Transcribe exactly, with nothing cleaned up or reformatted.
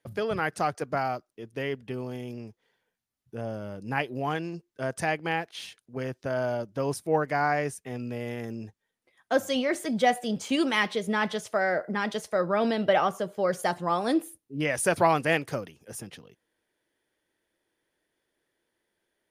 Phil and I talked about if they're doing the night one uh, tag match with uh, those four guys, and then. Oh, so you're suggesting two matches, not just for not just for Roman, but also for Seth Rollins? Yeah, Seth Rollins and Cody, essentially.